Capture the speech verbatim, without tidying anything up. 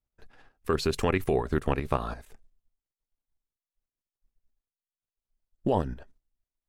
verses twenty-four through twenty-five. one.